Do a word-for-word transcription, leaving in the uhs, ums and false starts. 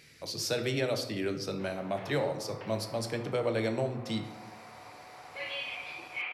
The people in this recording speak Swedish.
alltså servera styrelsen med material, så att man, man ska inte behöva lägga någon tid